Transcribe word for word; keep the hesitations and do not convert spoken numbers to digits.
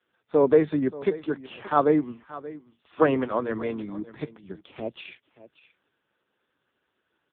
So basically, you pick your how they frame it on their menu. You pick your catch.